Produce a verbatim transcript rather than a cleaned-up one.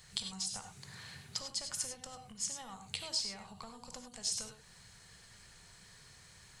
きました。到着すると娘は教師や他の子供たちと